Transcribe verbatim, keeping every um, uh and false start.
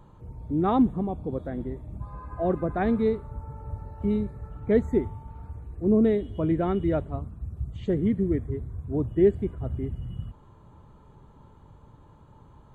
नाम हम आपको बताएंगे और बताएंगे कि कैसे उन्होंने बलिदान दिया था, शहीद हुए थे वो देश की खातिर।